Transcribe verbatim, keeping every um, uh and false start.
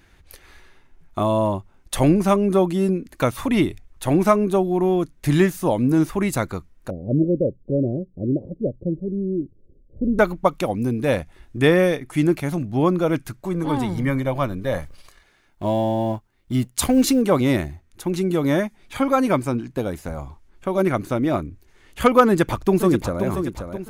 어, 정상적인, 그러니까 소리, 정상적으로 들릴 수 없는 소리 자극, 그러니까 아무것도 없거나 아니면 아주 약한 소리, 소리 자극밖에 없는데 내 귀는 계속 무언가를 듣고 있는 걸 음. 이제 이명이라고 하는데, 어, 이 청신경에 청신경에 혈관이 감쌀 때가 있어요. 혈관이 감싸면 혈관은 이제 박동성 있잖아요. 박동성 있잖아요.